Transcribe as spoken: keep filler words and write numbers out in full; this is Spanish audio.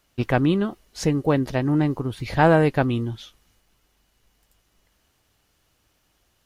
El camino se encuentra en una encrucijada de caminos.